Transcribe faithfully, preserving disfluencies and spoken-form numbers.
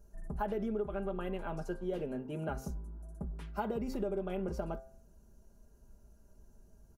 Haddadi merupakan pemain yang amat setia dengan timnas. Haddadi sudah bermain bersama